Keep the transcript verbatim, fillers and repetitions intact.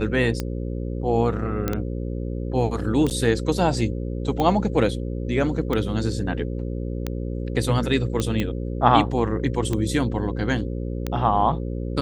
vez por, por luces, cosas así. Supongamos que es por eso, digamos que es por eso en ese escenario, que son atraídos por sonido y Ajá, por, y por su visión, por lo que ven. ajá.